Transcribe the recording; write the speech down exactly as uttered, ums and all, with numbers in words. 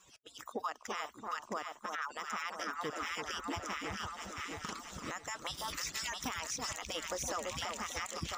มีขวดค่ะขวดขวดเปล่านะคะหนึ่งจุดห้าลิตรนะคะแล้วก็มีเชือกค่ะเชือกอเนกประสงค์นะคะ